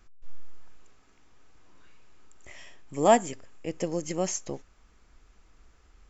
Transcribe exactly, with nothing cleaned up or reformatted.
владик это владивосток